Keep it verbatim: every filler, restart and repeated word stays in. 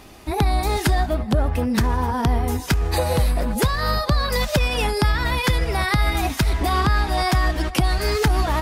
Hands of a broken heart. I don't wanna hear you lie tonight. Now that I've become who I